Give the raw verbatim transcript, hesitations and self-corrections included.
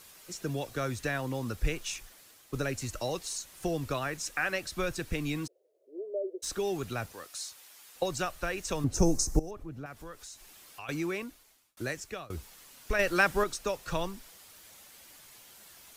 than what goes down on the pitch. With the latest odds, form guides and expert opinions, score with Ladbrokes. Odds update on TalkSport with Ladbrokes. Are you in? Let's go. Play at ladbrokes dot com.